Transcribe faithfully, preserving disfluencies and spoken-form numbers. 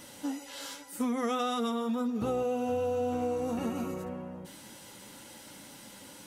from above.